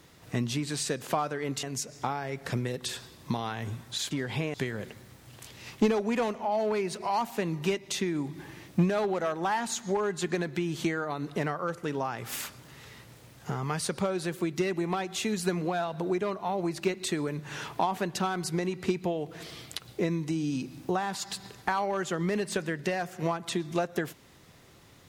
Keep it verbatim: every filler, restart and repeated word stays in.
And Jesus said, Father, into your hands I commit my spirit. You know, we don't always often get to know what our last words are going to be here on in our earthly life. Um, I suppose if we did, we might choose them well, but we don't always get to. And oftentimes many people in the last hours or minutes of their death want to let their